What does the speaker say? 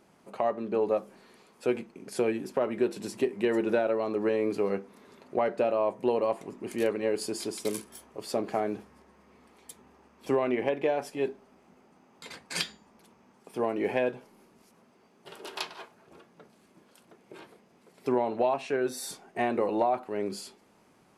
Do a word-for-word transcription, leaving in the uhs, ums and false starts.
carbon buildup. So so it's probably good to just get get rid of that around the rings, or wipe that off, blow it off if you have an air assist system of some kind. Throw on your head gasket. Throw on your head. Throw on washers and or lock rings.